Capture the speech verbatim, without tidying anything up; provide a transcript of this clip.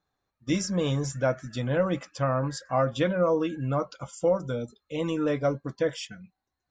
This means that generic terms are generally not afforded any legal protection.